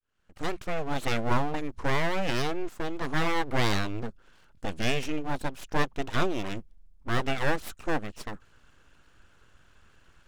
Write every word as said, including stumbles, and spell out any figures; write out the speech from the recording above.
Petrie was a rolling pry in from the higher ground. The vision was obstructed wholly by the Earth's curvature.